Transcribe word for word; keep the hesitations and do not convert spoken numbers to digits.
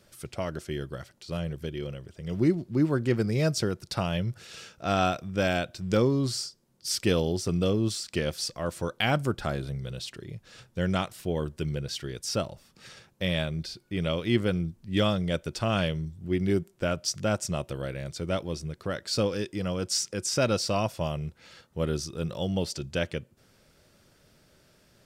photography or graphic design or video and everything. And we we were given the answer at the time uh, that those skills and those gifts are for advertising ministry. They're not for the ministry itself. And, you know, even young at the time, we knew that's that's not the right answer. That wasn't the correct. So, it, you know, it's it set us off on what is an almost a decade